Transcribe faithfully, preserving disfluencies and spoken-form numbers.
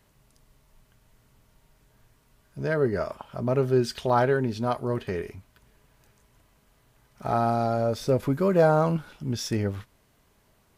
And there we go. I'm out of his collider and he's not rotating. Uh, so if we go down, let me see here.